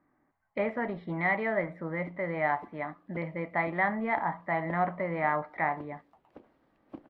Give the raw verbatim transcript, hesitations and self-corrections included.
Es originario del sudeste de Asia, desde Tailandia hasta el norte de Australia.